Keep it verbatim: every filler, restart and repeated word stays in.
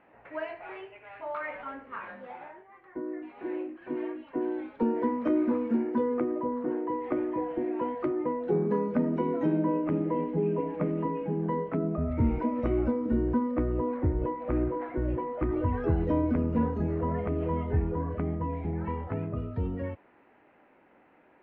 Quickly pour it on top.